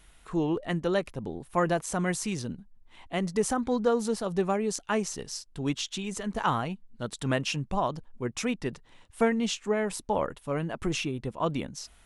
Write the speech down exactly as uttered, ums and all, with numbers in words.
cool and delectable for that summer season, and the sample doses of the various ices to which Cheese and I, not to mention Pod, were treated furnished rare sport for an appreciative audience.